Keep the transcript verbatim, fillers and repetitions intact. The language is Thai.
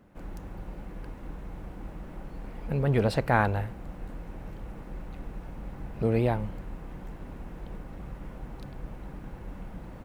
มันมันอยู่ราชการนะรู้หรือยัง